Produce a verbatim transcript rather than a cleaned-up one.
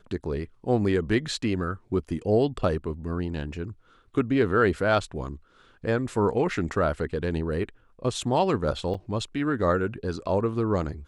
Practically, only a big steamer with the old type of marine engine could be a very fast one, and for ocean traffic at any rate, a smaller vessel must be regarded as out of the running.